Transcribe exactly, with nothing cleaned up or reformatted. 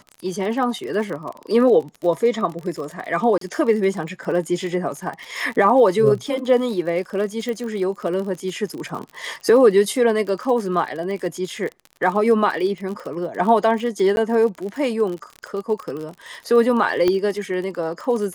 以前上学的时候，因为我我非常不会做菜，然后我就特别特别想吃可乐鸡翅这道菜，然后我就天真的以为可乐鸡翅就是由可乐和鸡翅组成，所以我就去了那个 C O S 买了那个鸡翅，然后又买了一瓶可乐，然后我当时觉得它又不配用可口可乐，所以我就买了一个就是那个 C O S